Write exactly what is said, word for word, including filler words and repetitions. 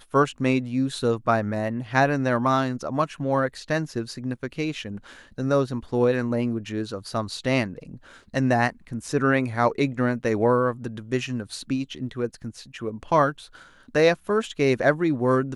first made use of by men, had in their minds a much more extensive signification than those employed in languages of some standing, and that, considering how ignorant they were of the division of speech into its constituent parts, they at first gave every word the